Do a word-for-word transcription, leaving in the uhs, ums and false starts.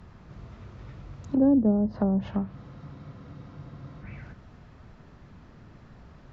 да да саша